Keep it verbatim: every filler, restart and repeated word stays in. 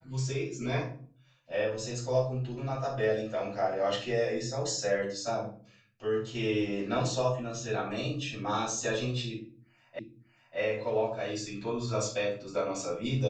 Vocês, né? É, vocês colocam tudo na tabela, então, cara. Eu acho que é isso é o certo, sabe? Porque não só financeiramente, mas se a gente é, coloca isso em todos os aspectos da nossa vida,